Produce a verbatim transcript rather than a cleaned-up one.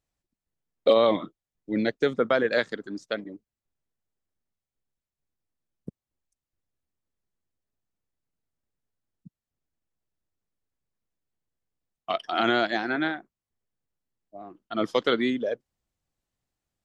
اه، وانك تفضل بقى للاخر مستني. آه، انا يعني انا آه، انا الفتره دي لعبت